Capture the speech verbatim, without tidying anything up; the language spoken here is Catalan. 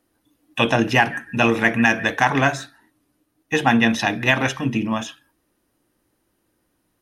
Tot al llarg del regnat de Carles es van llançar guerres contínues.